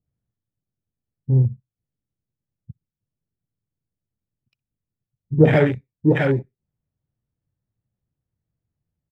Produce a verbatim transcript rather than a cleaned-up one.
إمم. دي حقيقة، دي حقيقة.